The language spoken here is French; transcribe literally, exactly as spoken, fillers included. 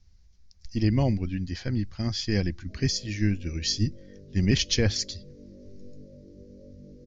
Il est membre d'une des familles princières les plus prestigieuses de Russie, les Mechtcherski.